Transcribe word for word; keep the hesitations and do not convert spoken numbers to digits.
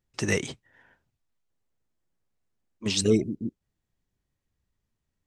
ابتدائي. مش زي